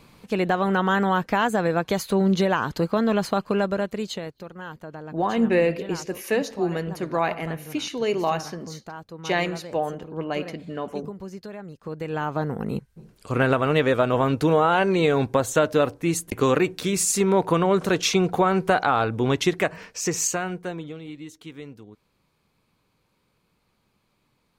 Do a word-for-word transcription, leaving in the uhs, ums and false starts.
che le dava una mano a casa aveva chiesto un gelato e quando la sua collaboratrice è tornata dalla Weinberg is the first woman to write an officially licensed James Bond related novel. Il compositore amico della Vanoni. Ornella Vanoni aveva novantuno anni e un passato artistico ricchissimo con oltre cinquanta album e circa sessanta milioni di dischi venduti.